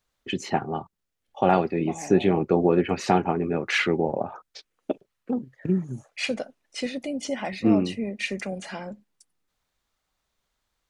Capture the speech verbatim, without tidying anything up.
之前了。后来我就一次这种德国的这种香肠就没有吃过了。嗯是的，其实定期还是要嗯，去吃中餐。